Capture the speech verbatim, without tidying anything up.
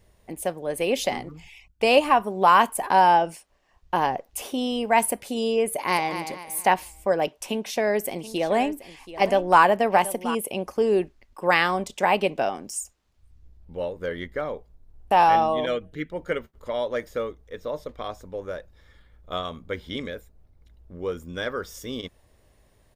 and civilization, mm-hmm. they have lots of uh, tea recipes and yeah. stuff for like tinctures and, tinctures healing. and healing. And a lot of the and recipes lot- include ground dragon bones. Well, there you go. So, and, you know, people could have called, like, so it's also possible that um, Behemoth was never seen